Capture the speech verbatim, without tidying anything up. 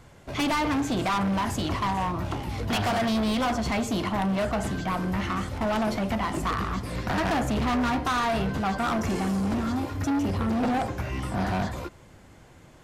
ให้ได้ทั้งสีดำและสีทองในกรณีนี้เราจะใช้สีทองเยอะกว่าสีดำนะคะเพราะว่าเราใช้กระดาษสาถ้าเกิดสีทองน้อยไปเราก็เอาสีดำน้อยๆจิ้มสีทองเยอะ